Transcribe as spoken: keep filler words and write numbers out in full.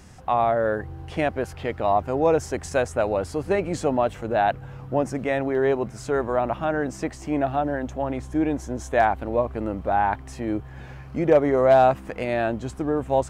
our campus kickoff, and what a success that was. So thank you so much for that. Once again, we were able to serve around one hundred sixteen, one hundred twenty students and staff and welcome them back to U W R F and just the River Falls